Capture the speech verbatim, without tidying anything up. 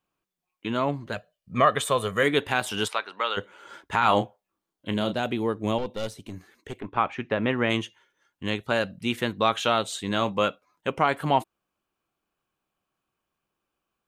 You know, that Marc Gasol's a very good passer, just like his brother, Pau. You know, that'd be working well with us. He can pick and pop, shoot that mid-range. You know, he can play that defense, block shots, you know, but he'll probably come off